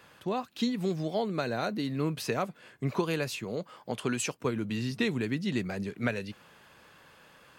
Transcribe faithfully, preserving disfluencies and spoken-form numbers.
qui vont vous rendre malade et ils observent une corrélation entre le surpoids et l'obésité, vous l'avez dit, les maladies